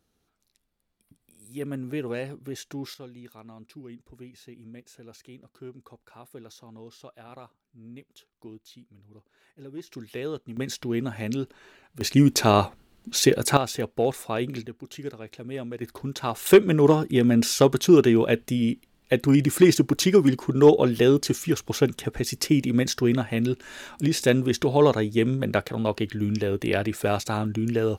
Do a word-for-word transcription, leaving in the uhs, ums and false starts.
Jamen ved du hvad, hvis du så lige render en tur ind på W C imens, eller skal ind og købe en kop kaffe eller sådan noget, så er der nemt gået ti minutter. Eller hvis du lader den, imens du er inde og handle, hvis lige vi tager, ser, tager og ser bort fra enkelte butikker, der reklamerer med, at det kun tager fem minutter, jamen så betyder det jo, at, de, at du i de fleste butikker vil kunne nå at lade til firs procent kapacitet, imens du er inde og handle. Og lige stand, hvis du holder dig hjemme, men der kan du nok ikke lynlade, det er de færreste, der har en lynlader,